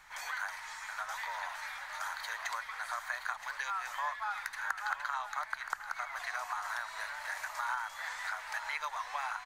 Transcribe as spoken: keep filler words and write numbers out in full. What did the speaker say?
นะครับแล้วก็เชิญชวนนะครับแฟนคลับเหมือนเดิมเลยเพราะขังข่าวพระถิ่นนะครับมาที่เรามาให้ผมอยากจะมานะครับแต่นี้ก็หวังว่า